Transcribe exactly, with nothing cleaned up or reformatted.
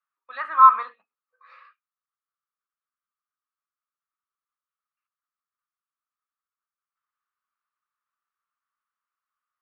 ولازم اعملها.